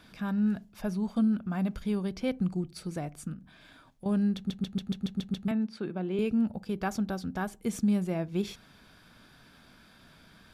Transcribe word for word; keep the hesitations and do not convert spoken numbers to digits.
kann versuchen, meine Prioritäten gut zu setzen und zu überlegen, okay, das und das und das ist mir sehr wichtig.